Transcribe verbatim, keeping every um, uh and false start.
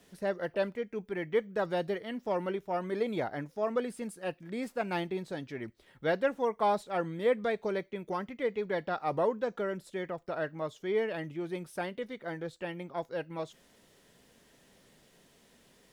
have attempted to predict the weather informally for millennia and formally since at least the nineteenth century. Weather forecasts are made by collecting quantitative data about the current state of the atmosphere and using scientific understanding of atmosphere.